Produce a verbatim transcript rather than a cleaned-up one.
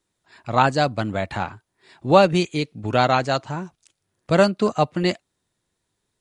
राजा बन बैठा। वह भी एक बुरा राजा था, परंतु अपने